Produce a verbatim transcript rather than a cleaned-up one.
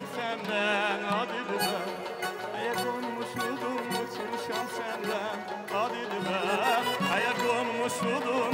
Senden hadi dilber, eğer donmuş udum uçmuşam senden hadi dilber, eğer donmuş udum